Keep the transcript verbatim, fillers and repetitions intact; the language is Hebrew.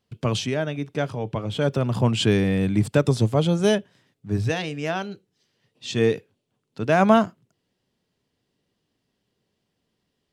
פרשייה נגיד ככה, או פרשה יותר נכון, שליפתה את הסופה של זה, וזה העניין ש... אתה יודע מה?